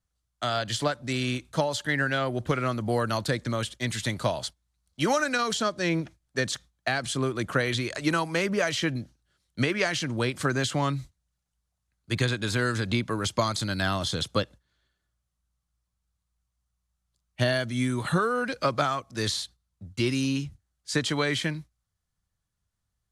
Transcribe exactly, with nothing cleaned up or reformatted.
Uh, just let the call screener know. We'll put it on the board, and I'll take the most interesting calls. You want to know something that's absolutely crazy? You know, maybe I shouldn't. Maybe I should wait for this one because it deserves a deeper response and analysis. But have you heard about this Diddy situation?